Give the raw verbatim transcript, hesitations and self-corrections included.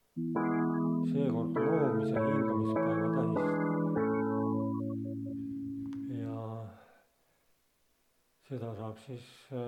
seekord loomise hingamispäeva tähistame. Ja seda saab siis